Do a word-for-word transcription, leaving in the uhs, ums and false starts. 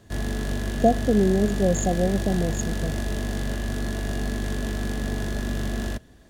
как поменять голосового помощника